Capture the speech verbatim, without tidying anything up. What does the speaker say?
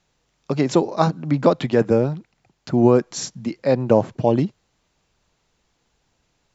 Okay, so uh, we got together towards the end of poly.